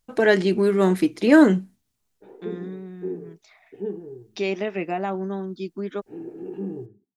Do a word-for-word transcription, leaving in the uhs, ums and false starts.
para el jigwirro anfitrión. Mm, ¿qué le regala uno a un jigwirro?